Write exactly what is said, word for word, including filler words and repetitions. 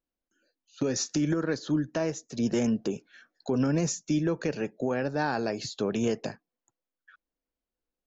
Su estilo resulta estridente, con un estilo que recuerda a la historieta.